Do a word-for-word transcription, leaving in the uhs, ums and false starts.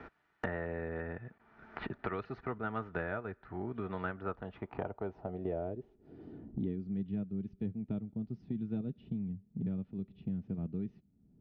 é, trouxe os problemas dela e tudo, não lembro exatamente o que era, coisas familiares. E aí os mediadores perguntaram quantos filhos ela tinha. E ela falou que tinha, sei lá, dois